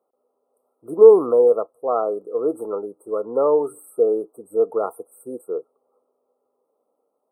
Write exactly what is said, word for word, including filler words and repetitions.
The name may have applied originally to a no-shake geographic feature.